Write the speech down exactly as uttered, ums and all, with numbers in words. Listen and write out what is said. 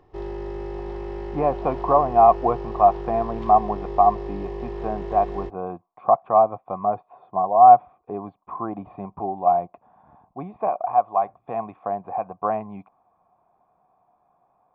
Yeah, so growing up, working class family, mum was a pharmacy assistant, dad was a truck driver for most of my life. It was pretty simple. Like, we used to have like family friends that had the brand new